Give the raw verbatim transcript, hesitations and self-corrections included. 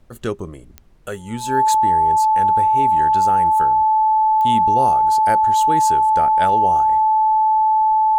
of Dopamine, a user experience and behavior design firm. He blogs at persuasive dot L Y.